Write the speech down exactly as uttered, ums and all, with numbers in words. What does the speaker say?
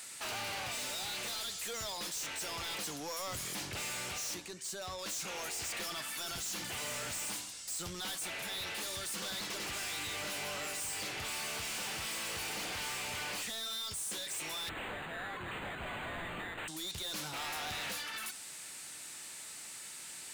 Girl and she don't have to work. She can tell which horse is gonna finish him first. Some nights the painkillers make the pain even worse. Came on six like weekend high.